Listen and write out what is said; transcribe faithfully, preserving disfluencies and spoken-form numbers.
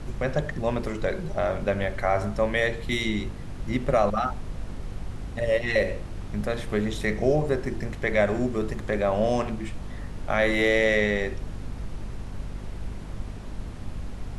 cinquenta quilômetros da, da, da minha casa, então meio que ir para lá é. Então, tipo, a gente tem, ou vai ter- tem que pegar Uber, ou tem que pegar ônibus. Aí é.